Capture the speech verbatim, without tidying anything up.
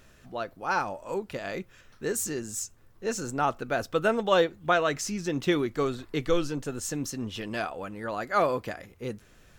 Like, wow, okay, this is this is not the best. But then by by like season two, it goes it goes into the Simpsons, you know, and you're like, oh, okay, it